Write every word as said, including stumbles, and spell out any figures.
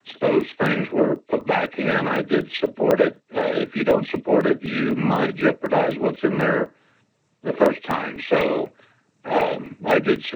Space Frankfurt, but back then I did support it. Uh, if you don't support it, you might jeopardize what's in there the first time. So um, I did support